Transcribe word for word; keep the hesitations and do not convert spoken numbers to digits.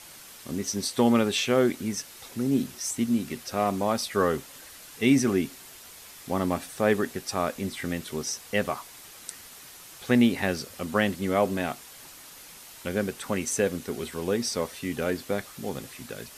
On this instalment of the show is Plini Sydney Guitar Maestro. Easily one of my favourite guitar instrumentalists ever. Plini has a brand new album out November twenty-seventh that was released, so a few days back, more than a few days